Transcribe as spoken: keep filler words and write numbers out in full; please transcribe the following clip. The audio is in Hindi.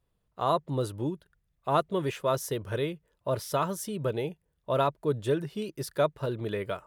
आप मज़बूत, आत्मविश्वास से भरे और साहसी बनें और आपको जल्द ही इसका फल मिलेगा।